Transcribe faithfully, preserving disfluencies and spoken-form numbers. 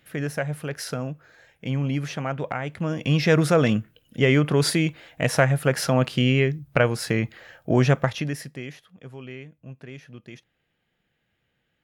fez essa reflexão em um livro chamado Eichmann em Jerusalém. E aí eu trouxe essa reflexão aqui para você. Hoje, a partir desse texto, eu vou ler um trecho do texto.